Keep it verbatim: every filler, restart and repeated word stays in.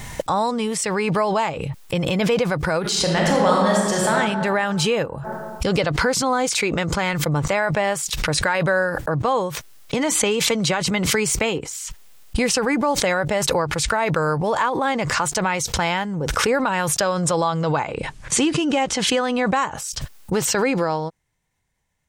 All new Cerebral Way, an innovative approach to mental wellness designed around you. You'll get a personalized treatment plan from a therapist, prescriber, or both in a safe and judgment-free space. Your Cerebral therapist or prescriber will outline a customized plan with clear milestones along the way, so you can get to feeling your best. With Cerebral,